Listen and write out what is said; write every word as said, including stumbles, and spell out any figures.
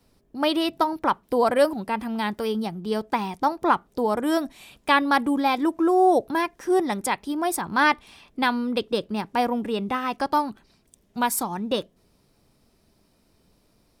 ไม่ได้ต้องปรับตัวเรื่องของการทำงานตัวเองอย่างเดียวแต่ต้องปรับตัวเรื่องการมาดูแลลูกๆมากขึ้นหลังจากที่ไม่สามารถนำเด็กๆเนี่ยไปโรงเรียนได้ก็ต้องมาสอนเด็ก